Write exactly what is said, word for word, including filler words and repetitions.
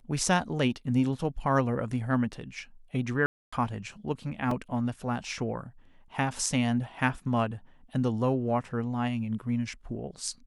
We sat late in the little parlor of the Hermitage, a dreary cottage looking out on the flat shore, half sand, half mud, and the low water lying in greenish pools.